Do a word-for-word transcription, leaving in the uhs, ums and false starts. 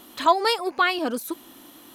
ठाउँमै उपायहरू सु